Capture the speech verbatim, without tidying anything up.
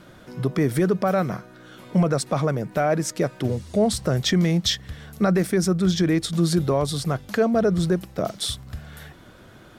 do P V do Paraná, uma das parlamentares que atuam constantemente na defesa dos direitos dos idosos na Câmara dos Deputados.